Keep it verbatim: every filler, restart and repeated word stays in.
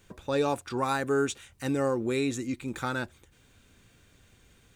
playoff drivers, and there are ways that you can kind of